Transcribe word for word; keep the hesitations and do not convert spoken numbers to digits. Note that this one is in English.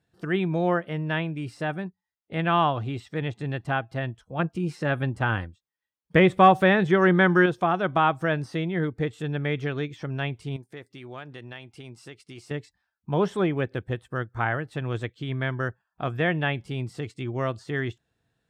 three more in ninety-seven. In all, he's finished in the top ten twenty-seven times. Baseball fans, you'll remember his father, Bob Friend Senior, who pitched in the major leagues from nineteen fifty-one to nineteen sixty-six, mostly with the Pittsburgh Pirates, and was a key member of their nineteen sixty World Series.